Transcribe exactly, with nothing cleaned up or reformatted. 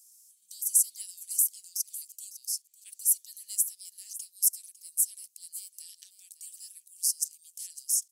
Dos diseñadores y dos colectivos participan en esta bienal que busca repensar el planeta a partir de recursos limitados.